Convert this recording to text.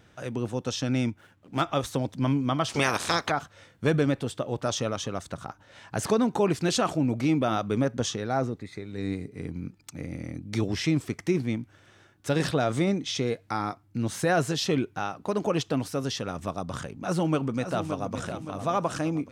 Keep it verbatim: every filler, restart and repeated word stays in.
ברבות השנים, זאת אומרת, ממש מיד אחר כך, ובאמת אותה שאלה של הבטחה. אז קודם כל, לפני שאנחנו נוגעים באמת בשאלה הזאת של גירושים פיקטיביים, צריך להבין שהנושא הזה של, קודם כל יש את הנושא הזה של העברה בחיים. מה זה אומר באמת העברה בחיים? העברה בחיים